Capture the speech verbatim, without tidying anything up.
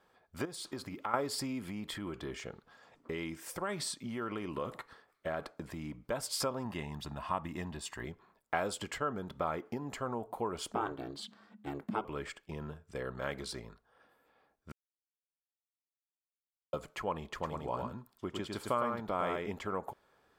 This is the I C V two edition, a thrice-yearly look at the best-selling games in the hobby industry as determined by internal correspondence and published in their magazine. Of twenty twenty-one, which is defined by internal